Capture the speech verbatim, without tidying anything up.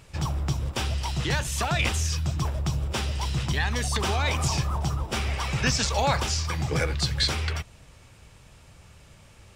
Yes, science. Yeah, Mister White. This is art. I'm glad it's acceptable.